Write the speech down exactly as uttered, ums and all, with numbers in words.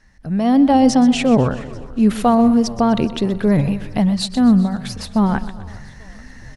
A man dies on shore. You follow his body to the grave, and a stone marks the spot.